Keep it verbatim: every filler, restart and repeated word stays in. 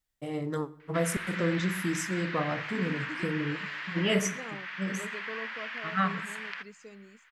É, não vai ser tão difícil igual a tua, né? Porque eu nem conheço, tu Não, conhece? você colocou aquela vez, né, Ah, nutricionista.